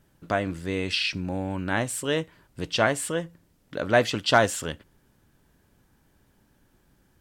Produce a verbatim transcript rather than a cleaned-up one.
אלפיים שמונה עשרה ו-תשע עשרה, לייב של תשע עשרה.